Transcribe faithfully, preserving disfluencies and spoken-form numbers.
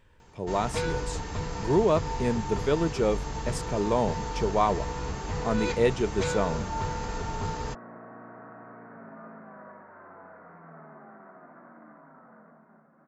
Palacios grew up in the village of Escalon, Chihuahua, on the edge of the zone.